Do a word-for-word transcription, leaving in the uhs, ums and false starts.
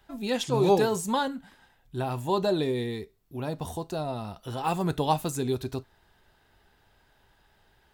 ויש לו ברור. יותר זמן לעבוד על אולי פחות הרעב המטורף הזה להיות יותר...